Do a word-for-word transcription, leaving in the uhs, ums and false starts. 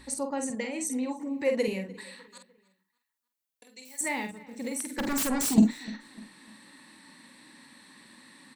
gastou quase dez mil com um pedreiro. De reserva, porque daí você fica pensando assim,